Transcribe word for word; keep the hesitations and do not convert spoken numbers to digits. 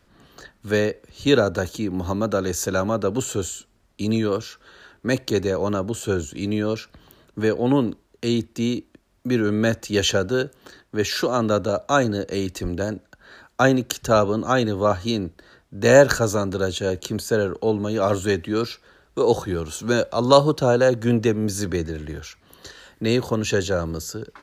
Ve Hira'daki Muhammed Aleyhisselam'a da bu söz iniyor. Mekke'de ona bu söz iniyor ve onun eğittiği bir ümmet yaşadı ve şu anda da aynı eğitimden, aynı kitabın, aynı vahyin değer kazandıracağı kimseler olmayı arzu ediyor ve okuyoruz. Ve Allahu Teala gündemimizi belirliyor. Neyi konuşacağımızı,